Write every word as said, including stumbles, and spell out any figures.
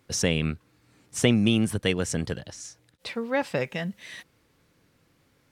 the same same means that they listen to this. Terrific. And